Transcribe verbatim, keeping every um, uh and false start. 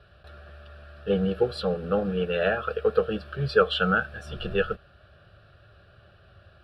Les niveaux sont non linéaires et autorisent plusieurs chemins ainsi que des rebondissements.